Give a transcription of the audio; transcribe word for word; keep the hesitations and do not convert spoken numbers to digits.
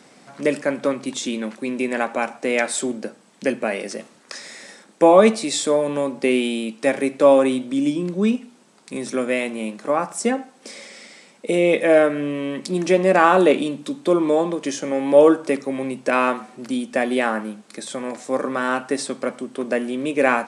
del Canton Ticino, quindi nella parte a sud del paese. Poi ci sono dei territori bilingui in Slovenia e in Croazia e um, in generale in tutto il mondo ci sono molte comunità di italiani che sono formate soprattutto dagli immigrati